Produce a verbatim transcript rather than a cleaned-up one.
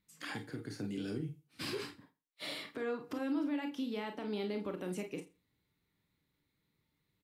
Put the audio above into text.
Ay, creo que esa ni la vi. Pero podemos ver aquí ya también la importancia que